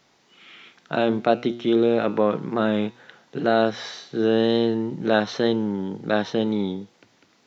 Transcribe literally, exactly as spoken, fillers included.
I am particular about my Lasagne